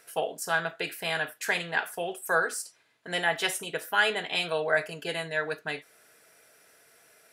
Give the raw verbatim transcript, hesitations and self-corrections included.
fold. So I'm a big fan of training that fold first, and then I just need to find an angle where I can get in there with my